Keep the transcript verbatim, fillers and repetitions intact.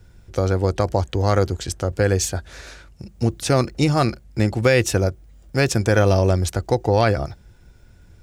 Se voi tapahtua harjoituksissa tai pelissä, mutta se on ihan niin kuin veitsellä, veitsen terällä olemista koko ajan.